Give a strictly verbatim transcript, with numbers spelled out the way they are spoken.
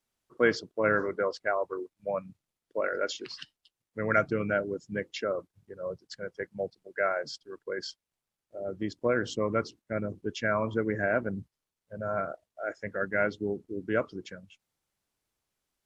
replace a player of Odell's caliber with one player. That's just, I mean, we're not doing that with Nick Chubb. You know, it's going to take multiple guys to replace uh, these players. So that's kind of the challenge that we have, and and uh, I think our guys will will be up to the challenge.